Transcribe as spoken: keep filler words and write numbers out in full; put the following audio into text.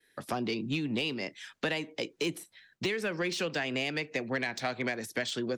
or funding, you name it. But I, it's there's a racial dynamic that we're not talking about, especially with